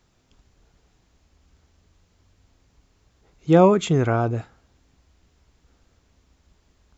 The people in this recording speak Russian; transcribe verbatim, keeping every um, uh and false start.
я очень рада